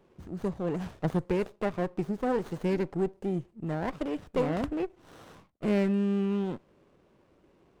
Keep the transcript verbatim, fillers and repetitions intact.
rausholen. Also dort kann etwas rausholen, das ist eine sehr gute Nachricht, denke ich. Ja. Ähm,